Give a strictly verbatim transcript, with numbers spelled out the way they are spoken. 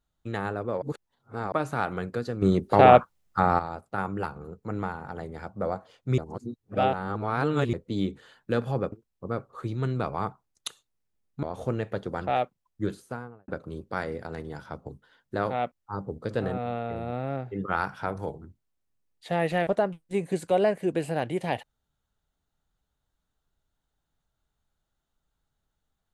นะแล้วแบบว่าอ่าปราสาทมันก็จะมีประวัติครับอ่าตามหลังมันมาอะไรเงี้ยครับแบบว่ามีดาราบ้ามาเมื่อหลายปีแล้วพอแบบแบบเฮ้ยมันแบบว่าบอกว่าคนในปัจจุบันครับหยุดสร้างอะไรแบบนี้ไปอะไรเงี้ยครับผมแล้วครับอ่าผมก็จะอ่า แนะนำเป็นเป็นบระครับผมใช่ใช่เพราะตามจริงคือสกอตแลนด์คือเป็นสถานที่ถ่าย